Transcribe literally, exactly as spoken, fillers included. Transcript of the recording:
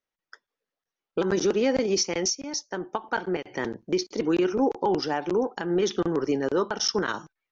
La majoria de llicències tampoc permeten distribuir-lo o usar-lo en més d'un ordinador personal.